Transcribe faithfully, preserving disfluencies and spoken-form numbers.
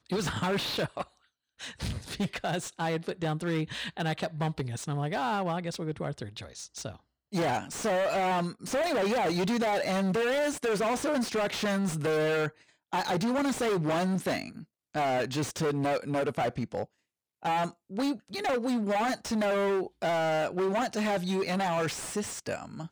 It was our show because I had put down three and I kept bumping us. And I'm like, ah, well, I guess we'll go to our third choice. So. Yeah. So, um, so anyway, yeah, you do that. And there is, there's also instructions there. I, I do want to say one thing, uh, just to no- notify people. Um, we, you know, we want to know, uh, we want to have you in our system